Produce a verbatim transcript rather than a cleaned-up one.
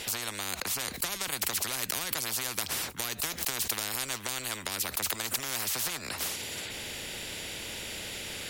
silmään se kaverit, koska lähit aikaisin sieltä, vai tyttöystävä ja hänen vanhempansa, koska menit myöhässä sinne?